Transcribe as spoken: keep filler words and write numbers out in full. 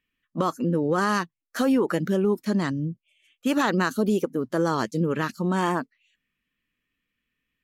บอกหนูว่าเขาอยู่กันเพื่อลูกเท่านั้นที่ผ่านมาเขาดีกับหนูตลอดจนหนูรักเขามาก